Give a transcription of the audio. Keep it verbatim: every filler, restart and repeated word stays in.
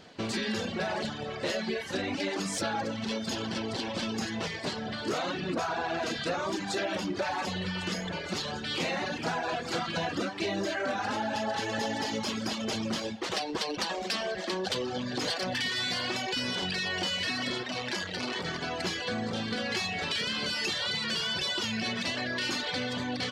Tonight, everything inside. Run by, don't turn back. Can't hide from that look in their